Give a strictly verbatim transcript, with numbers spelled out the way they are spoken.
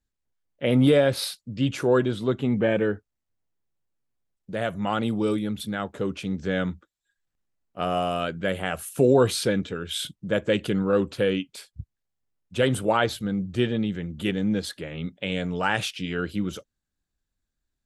And yes, Detroit is looking better. They have Monty Williams now coaching them. Uh, they have four centers that they can rotate. James Wiseman didn't even get in this game, and last year he was